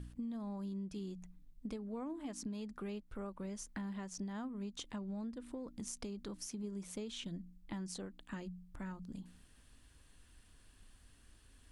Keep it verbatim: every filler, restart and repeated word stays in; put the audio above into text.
No, indeed. The world has made great progress and has now reached a wonderful state of civilization, answered I proudly.